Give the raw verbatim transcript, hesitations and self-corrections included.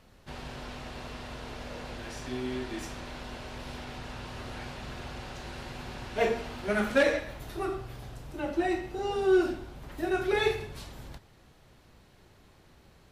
Let's do this. Hey, you wanna play? Come on, you wanna play? Uh, you wanna play?